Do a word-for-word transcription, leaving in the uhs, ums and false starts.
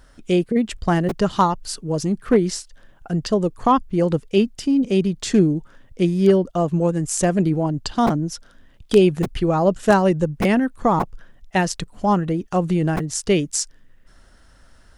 Acreage planted to hops was increased until the crop yield of eighteen eighty-two, a yield of more than seventy-one tons, gave the Puyallup Valley the banner crop as to quantity of the United States.